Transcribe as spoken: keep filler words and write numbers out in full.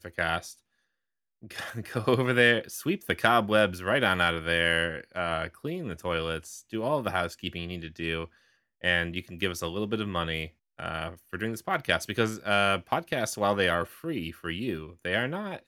the cast. Go over there, sweep the cobwebs right on out of there, uh, clean the toilets, do all of the housekeeping you need to do, and you can give us a little bit of money uh, for doing this podcast because uh, podcasts, while they are free for you, they are not